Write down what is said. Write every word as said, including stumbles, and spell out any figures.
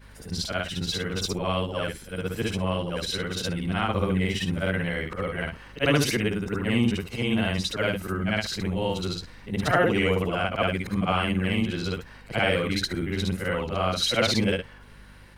Inspection Service, the Wildlife, uh, the Fish and Wildlife Service, and the Navajo Nation Veterinary Program demonstrated that the range of canines bred for Mexican wolves is entirely overlapped by the combined ranges of coyotes, cougars, and feral dogs, stressing that